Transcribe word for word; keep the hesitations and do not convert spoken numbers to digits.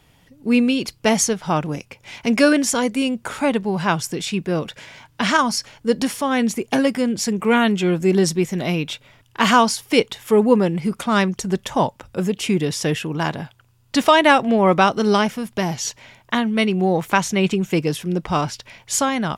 We meet Bess of Hardwick and go inside the incredible house that she built, a house that defines the elegance and grandeur of the Elizabethan age, a house fit for a woman who climbed to the top of the Tudor social ladder. To find out more about the life of Bess and many more fascinating figures from the past, sign up